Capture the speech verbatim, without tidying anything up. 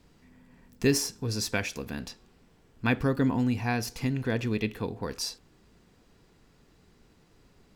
This was a special event. My program only has ten graduated cohorts.